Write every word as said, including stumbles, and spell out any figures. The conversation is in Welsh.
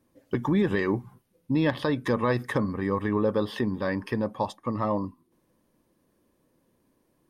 Y gwir yw, ni allai gyrraedd Cymru o rywle fel Llundain cyn y post prynhawn.